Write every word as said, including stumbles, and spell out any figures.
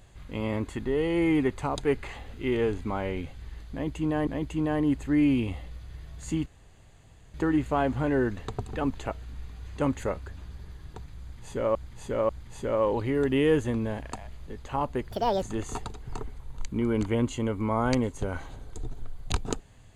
And today the topic is my nineteen ninety-three C thirty-five hundred dump truck. Dump truck. So so so here it is, and the, the topic today is this new invention of mine. It's a